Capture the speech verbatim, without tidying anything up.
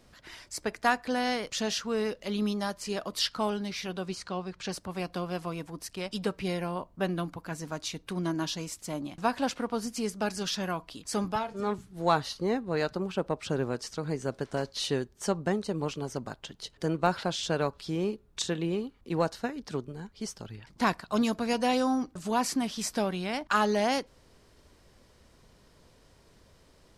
Spektakle przeszły eliminacje od szkolnych, środowiskowych, przez powiatowe, wojewódzkie i dopiero będą pokazywać się tu na naszej scenie. Wachlarz propozycji jest bardzo szeroki. Są bardzo... No właśnie, bo ja to muszę poprzerywać trochę i zapytać, co będzie można zobaczyć. Ten wachlarz szeroki, czyli i łatwe, i trudne historie. Tak, oni opowiadają własne historie, ale